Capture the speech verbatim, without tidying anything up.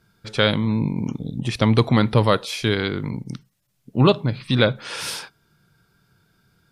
Chciałem gdzieś tam dokumentować ulotne chwile